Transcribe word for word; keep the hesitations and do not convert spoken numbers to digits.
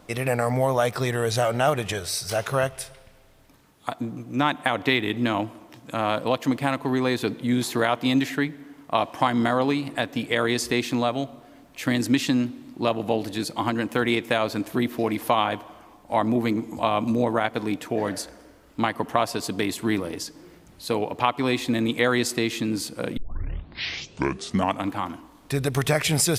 and are more likely to result in outages. Is that correct? Uh, not outdated, no. Uh, electromechanical relays are used throughout the industry, uh, primarily at the area station level. Transmission level voltages, one hundred thirty-eight thousand three hundred forty-five, are moving uh, more rapidly towards microprocessor-based relays. So a population in the area stations, uh, that's not uncommon. Did the protection system